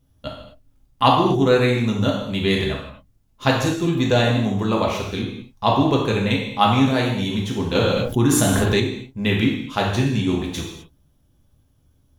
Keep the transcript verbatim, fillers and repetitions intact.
അബൂ ഹുറൈറയിൽ നിന്ന് നിവേദനം. ഹജ്ജത്തുൽ വിദാഇന് മുമ്പുള്ള വർഷത്തിൽ അബൂബക്കറിനെ അമീറായി നിയമിച്ചുകൊണ്ട് ഒരു സംഘത്തെ നബി ഹജ്ജിന് നിയോഗിച്ചു.